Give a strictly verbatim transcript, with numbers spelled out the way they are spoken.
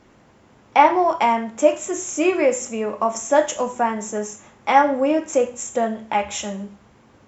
M O M takes a serious view of such offences and will take stern action.